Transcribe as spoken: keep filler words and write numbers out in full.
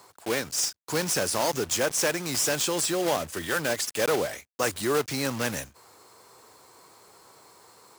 Quince. Quince has all the jet-setting essentials you'll want for your next getaway, like European linen,